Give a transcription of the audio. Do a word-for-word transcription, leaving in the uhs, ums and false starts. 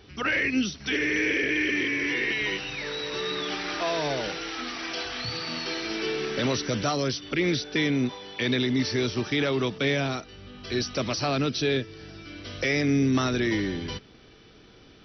Prince T. Oh. Hemos cantado Springsteen en el inicio de su gira europea esta pasada noche en Madrid.